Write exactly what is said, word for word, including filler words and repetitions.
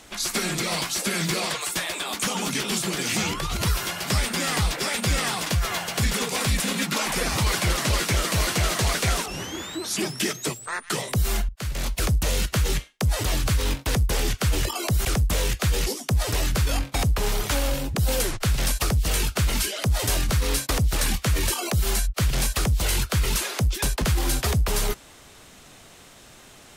Stand up, stand up, stand up. Come on, get loose with the heat. Right now, right now. Leave the body till you black out, black out, black out, black out, black out. So get the fuck up.